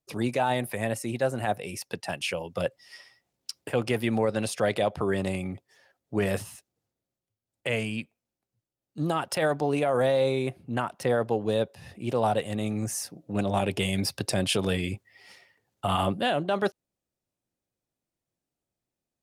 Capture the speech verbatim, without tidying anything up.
three guy in fantasy. He doesn't have ace potential, but he'll give you more than a strikeout per inning with a not terrible E R A, not terrible whip, eat a lot of innings, win a lot of games potentially. Um, no, number